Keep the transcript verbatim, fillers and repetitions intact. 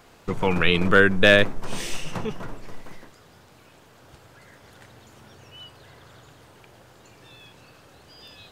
Beautiful rainbird day.